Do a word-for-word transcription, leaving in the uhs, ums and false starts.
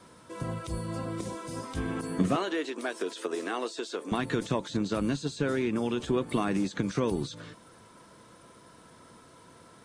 Validated methods for the analysis of mycotoxins are necessary in order to apply these controls.